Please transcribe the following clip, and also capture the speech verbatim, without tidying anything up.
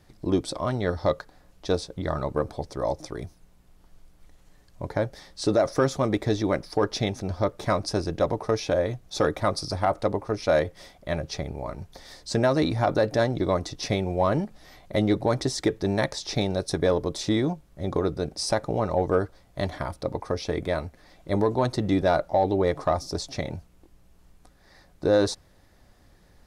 loops on your hook, just yarn over and pull through all three. Okay, so that first one, because you went four chain from the hook, counts as a double crochet, sorry counts as a half double crochet and a chain one. So now that you have that done, you're going to chain one and you're going to skip the next chain that's available to you and go to the second one over and half double crochet again. And we're going to do that all the way across this chain. The